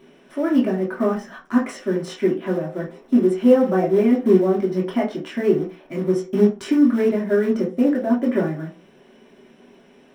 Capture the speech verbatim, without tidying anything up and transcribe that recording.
Before he got across Oxford Street, however, he was hailed by a man who wanted to catch a train and was in too great a hurry to think about the driver.